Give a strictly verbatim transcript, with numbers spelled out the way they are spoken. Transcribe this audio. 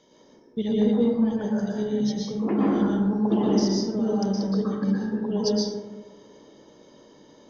Birakwiye ko muri aka karere hashyirwaho ahantu ho gukorera siporo hatandukanye kandi ho gukora siporo